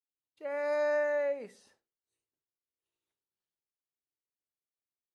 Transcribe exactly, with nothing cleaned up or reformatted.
Chase!